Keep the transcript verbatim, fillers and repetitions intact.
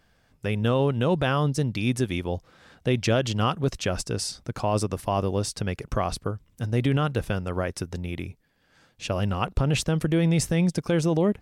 They know no bounds in deeds of evil. They judge not with justice the cause of the fatherless to make it prosper, and they do not defend the rights of the needy. Shall I not punish them for doing these things, declares the Lord?